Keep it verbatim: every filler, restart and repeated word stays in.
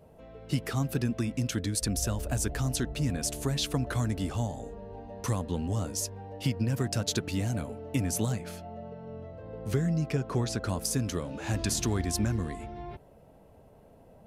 He confidently introduced himself as a concert pianist fresh from Carnegie Hall. Problem was, he'd never touched a piano in his life. Wernicke-Korsakoff syndrome had destroyed his memory.